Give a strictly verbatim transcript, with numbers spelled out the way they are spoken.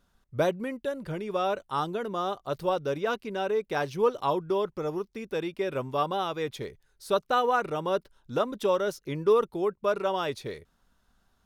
Badminton ઘણીવાર આંગણમાં અથવા દરિયાકિનારે કેઝ્યુઅલ આઉટડોર પ્રવૃત્તિ તરીકે રમવામાં આવે છે, સત્તાવાર રમત લંબચોરસ ઇન્ડોર કોર્ટ પર રમાય છે.